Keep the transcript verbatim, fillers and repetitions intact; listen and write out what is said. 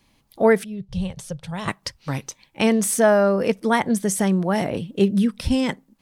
or if you can't subtract. Right. And so it Latin's the same way. It, you can't